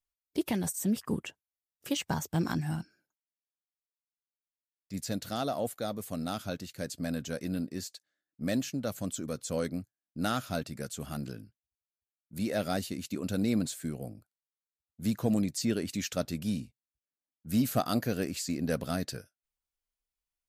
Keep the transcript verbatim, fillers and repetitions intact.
Die kann das ziemlich gut. Viel Spaß beim Anhören. Die zentrale Aufgabe von NachhaltigkeitsmanagerInnen ist, Menschen davon zu überzeugen, nachhaltiger zu handeln. Wie erreiche ich die Unternehmensführung? Wie kommuniziere ich die Strategie? Wie verankere ich sie in der Breite?